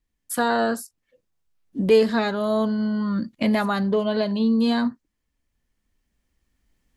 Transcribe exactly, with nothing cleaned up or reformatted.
casas, dejaron en abandono a la niña.